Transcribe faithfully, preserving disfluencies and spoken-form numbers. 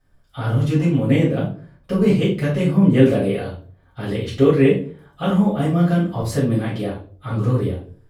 ᱟᱨᱦᱚᱸ ᱡᱩᱫᱤᱢ ᱢᱚᱱᱮᱭᱮᱫᱟ ᱛᱚᱵᱮ ᱦᱮᱡ ᱠᱟᱛᱮ ᱦᱚᱸᱢ ᱧᱮᱞ ᱫᱟᱲᱮᱭᱟᱜᱼᱟ ᱾ ᱟᱞᱮ ᱥᱴᱳᱨ ᱨᱮ ᱟᱨᱦᱚᱸ ᱟᱭᱢᱟᱜᱟᱱ ᱚᱯᱥᱚᱱ ᱢᱮᱱᱟᱜ ᱜᱮᱭᱟ ᱟᱸᱜᱨᱚᱯ ᱨᱮᱭᱟᱜ ᱾